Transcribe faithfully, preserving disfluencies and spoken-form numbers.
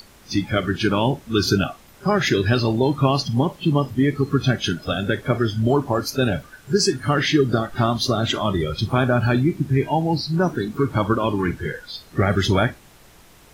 See coverage at all? Listen up. CarShield has a low-cost month-to-month vehicle protection plan that covers more parts than ever. Visit carshield.com slash audio to find out how you can pay almost nothing for covered auto repairs. Driver's Select.